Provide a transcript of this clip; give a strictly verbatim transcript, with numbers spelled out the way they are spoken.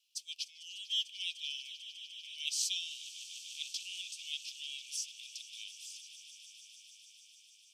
Which murmured my God over my soul and turned my dreams into death.